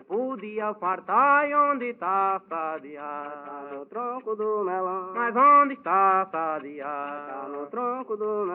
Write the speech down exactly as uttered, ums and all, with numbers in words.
Podia fartar e onde está sabiá? No tronco do melão. Mas onde está sabiá? No tronco do melão.